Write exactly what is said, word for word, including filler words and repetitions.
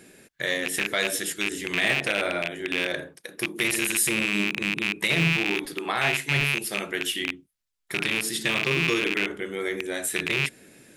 É, você faz essas coisas de meta, Júlia? Tu pensas assim em, em tempo e tudo mais? Como é que funciona pra ti? Porque eu tenho um sistema todo doido pra, pra me organizar. Você tem?